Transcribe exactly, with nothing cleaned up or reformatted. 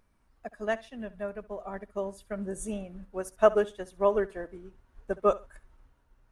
A collection of notable articles from the zine was published as Roller Derby: The Book.